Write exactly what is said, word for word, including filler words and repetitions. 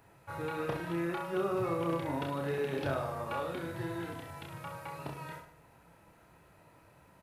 जो मोरे लाल